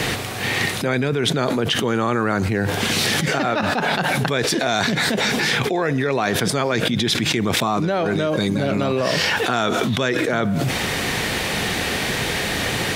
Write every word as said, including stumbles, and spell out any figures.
Now, I know there's not much going on around here, um, but, uh, or in your life. It's not like you just became a father no, or anything. No, no, not at all. Uh, but um,